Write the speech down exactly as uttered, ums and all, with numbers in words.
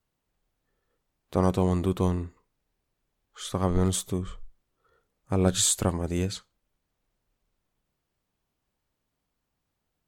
των ατόμων τούτων στο αγαπημένο τους, αλλά και στους τραυματίες.